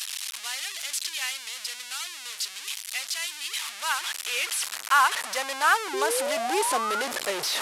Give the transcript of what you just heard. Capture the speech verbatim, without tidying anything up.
Viral STI में जननांग नोचनी, HIV वा AIDS आ जननांग मस वृद्धि सम्मिलित अछि।